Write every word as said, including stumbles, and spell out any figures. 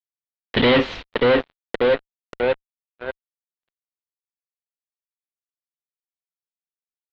tres, tres, tres, tres, tres.